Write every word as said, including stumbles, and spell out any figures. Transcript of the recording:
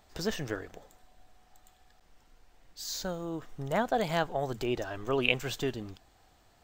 position variable. So now that I have all the data, I'm really interested in